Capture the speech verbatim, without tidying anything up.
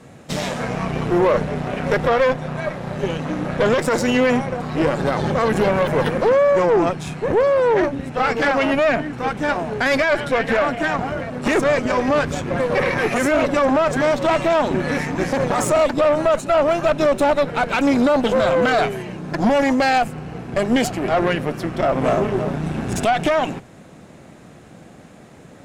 For what? That car there? Yeah. That Lex I seen you in? Yeah. yeah. How much you want to run for? Go much. Woo! Start counting when you're there. Start counting. I ain't got to start counting. Start counting. Give it yo much. Give it yo much, man. Start counting. I said yo much. No, we ain't got to do talking. I, I need numbers now. Math. Money, math, and mystery. I run you for two thousand dollars. Start counting.